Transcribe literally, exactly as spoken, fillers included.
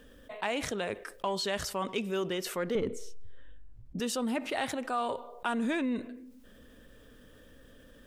eigenlijk al zegt van ik wil dit voor dit. Dus dan heb je eigenlijk al aan hun